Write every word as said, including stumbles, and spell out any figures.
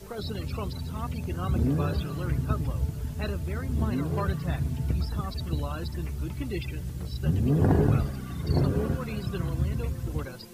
President Trump's top economic advisor, Larry Kudlow, had a very minor heart attack. He's hospitalized in good condition and said to be doing well. Authorities in Orlando, Florida